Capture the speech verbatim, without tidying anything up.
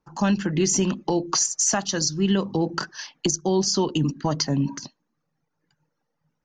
corn-producing oaks such as willow oak is also important.